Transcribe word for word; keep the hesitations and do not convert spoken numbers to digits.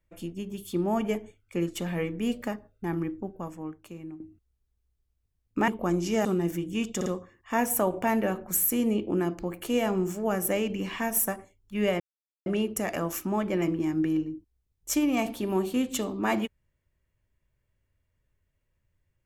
kijiji kimoja kilichoharibika na mlipuko wa volkeno. Maji kwa njia na vijito, hasa upande wa kusini, unapokea mvua zaidi, hasa juu ya mita elfu moja na mia mbili. Chini ya kimo hicho, maji